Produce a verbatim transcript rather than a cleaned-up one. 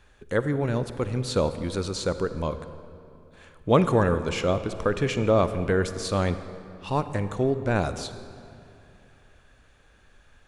Everyone else but himself uses a separate mug. One corner of the shop is partitioned off and bears the sign, hot and cold baths.